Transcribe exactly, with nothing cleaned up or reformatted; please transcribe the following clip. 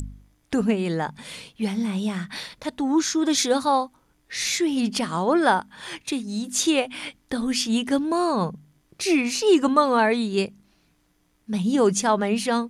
对了，原来呀，他读书的时候睡着了，这一切都是一个梦，只是一个梦而已。没有敲门声，